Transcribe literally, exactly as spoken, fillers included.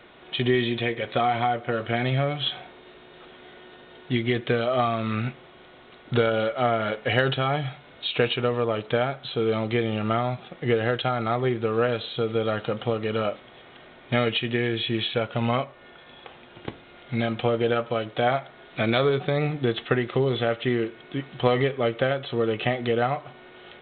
What you do is you take a thigh-high pair of pantyhose. You get the um, the uh, hair tie, stretch it over like that so they don't get in your mouth. I get a hair tie and I leave the rest so that I can plug it up. Now what you do is you suck them up and then plug it up like that. Another thing that's pretty cool is after you plug it like that so where they can't get out,